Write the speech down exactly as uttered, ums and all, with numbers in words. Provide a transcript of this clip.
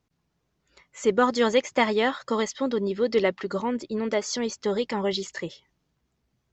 Ces bordures extérieures correspondent au niveau de la plus grande inondation historique enregistrée.